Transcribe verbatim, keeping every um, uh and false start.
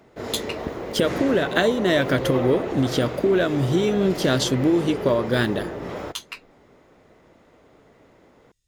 Chakula aina ya katogo ni chakula muhimu cha asubuhi kwa Waganda.